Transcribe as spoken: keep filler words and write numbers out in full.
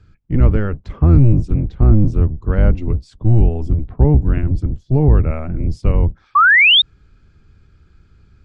You know, there are tons and tons of graduate schools and programs in Florida, and so